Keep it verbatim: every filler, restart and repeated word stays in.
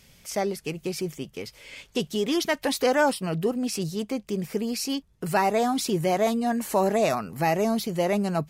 τις άλλες καιρικές συνθήκες. Και κυρίως να τον στερώσουν. Ο Ντούρμις ηγείται την χρήση βαρέων σιδερένιων φορέων, βαρέων σιδερένιων